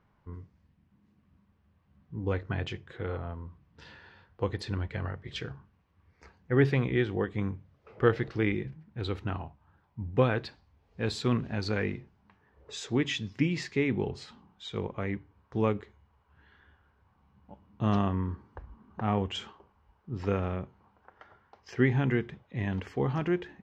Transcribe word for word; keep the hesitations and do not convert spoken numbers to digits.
Blackmagic um, Pocket Cinema camera picture. Everything is working perfectly as of now, but as soon as I switch these cables, so I plug um, out the three hundred and four hundred